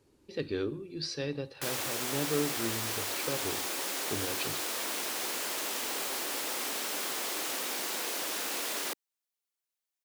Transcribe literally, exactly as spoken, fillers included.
A minute ago you said that I had never dreamed of travel, the merchant.